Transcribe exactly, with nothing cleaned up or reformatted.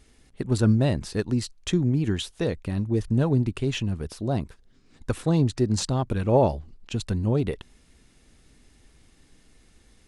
It was immense, at least two meters thick, and with no indication of its length. The flames didn't stop it at all, just annoyed it.